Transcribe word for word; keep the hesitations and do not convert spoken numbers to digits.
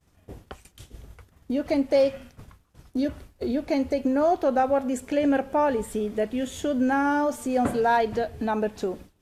You can take you you can take note of our disclaimer policy that you should now see on slide number two.